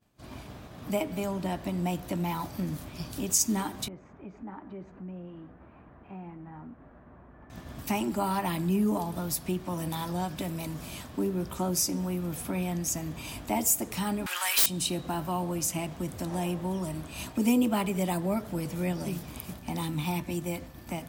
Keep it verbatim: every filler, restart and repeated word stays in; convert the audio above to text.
that build up and make the mountain. It's not just it's not just me. And um, thank God I knew all those people and I loved them and we were close and we were friends. And that's the kind of relationship I've always had with the label and with anybody that I work with, really. And I'm happy that, that